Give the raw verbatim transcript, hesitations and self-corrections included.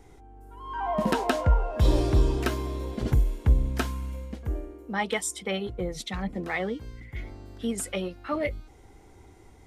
My guest today is Jonathan Riley. He's a poet,